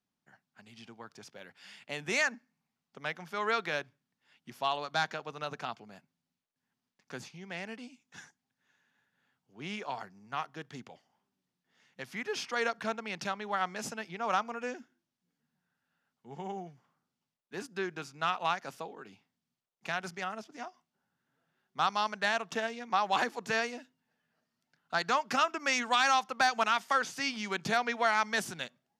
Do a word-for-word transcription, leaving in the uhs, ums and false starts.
I need you to work this better. And then, to make them feel real good, you follow it back up with another compliment. Because humanity, we are not good people. If you just straight up come to me and tell me where I'm missing it, you know what I'm going to do? Ooh, this dude does not like authority. Can I just be honest with y'all? My mom and dad will tell you. My wife will tell you. Like, don't come to me right off the bat when I first see you and tell me where I'm missing it.